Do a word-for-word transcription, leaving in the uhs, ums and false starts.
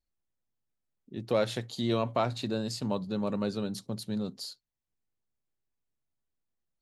E tu acha que uma partida nesse modo demora mais ou menos quantos minutos?